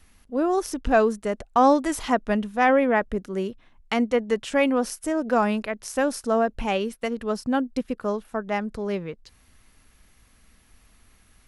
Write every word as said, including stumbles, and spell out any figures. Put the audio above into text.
We will suppose that all this happened very rapidly and that the train was still going at so slow a pace that it was not difficult for them to leave it.